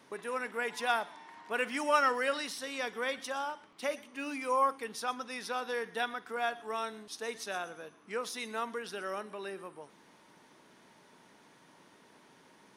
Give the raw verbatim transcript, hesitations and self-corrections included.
We're doing a great job. But if you want to really see a great job, take New York and some of these other Democrat-run states out of it. You'll see numbers that are unbelievable.